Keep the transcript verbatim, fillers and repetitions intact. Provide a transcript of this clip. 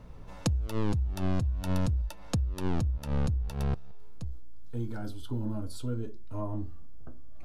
Hey guys, what's going on? It's Swivit. Um,